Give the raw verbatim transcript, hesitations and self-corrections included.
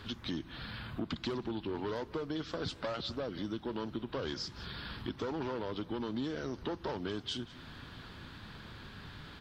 de que o pequeno produtor rural também faz parte da vida econômica do país. Então, no Jornal de Economia é totalmente